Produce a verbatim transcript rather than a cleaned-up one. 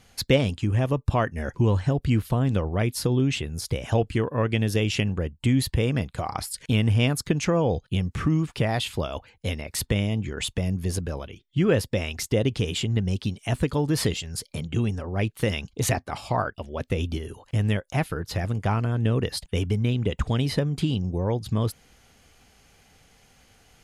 Spank, you have a partner who will help you find the right solutions to help your organization reduce payment costs, enhance control, improve cash flow, and expand your spend visibility. U S. Bank's dedication to making ethical decisions and doing the right thing is at the heart of what they do, and their efforts haven't gone unnoticed. They've been named a twenty seventeen World's Most